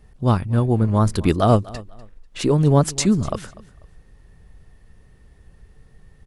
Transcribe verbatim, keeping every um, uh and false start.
Why, no woman wants to be loved. She only wants to love.